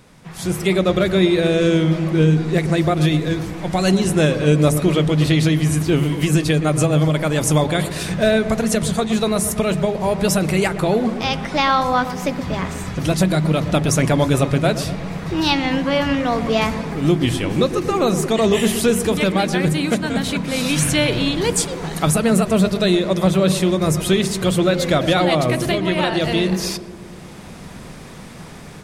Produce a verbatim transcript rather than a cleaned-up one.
Wszystkiego dobrego i e, e, jak najbardziej e, opaleniznę na skórze po dzisiejszej wizycie, wizycie nad Zalewem Arkadia w Suwałkach. E, Patrycja, przychodzisz do nas z prośbą o piosenkę jaką? E, Kleo Łowcy Gwiazd. Dlaczego akurat ta piosenka, mogę zapytać? Nie wiem, bo ją lubię. Lubisz ją? No to dobra, skoro lubisz wszystko w jak temacie. Najbardziej już na naszej playliście i lecimy. A w zamian za to, że tutaj odważyłaś się do nas przyjść, koszuleczka biała, koszuleczka, tutaj moja, Radia pięć.